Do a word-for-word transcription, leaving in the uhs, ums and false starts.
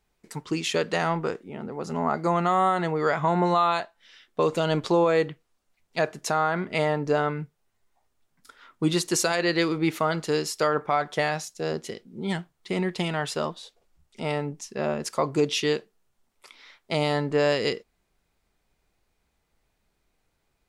complete shutdown, but you know, there wasn't a lot going on and we were at home a lot, both unemployed at the time. And um, we just decided it would be fun to start a podcast uh, to, you know, to entertain ourselves. And uh, it's called Good Shit. And uh, it,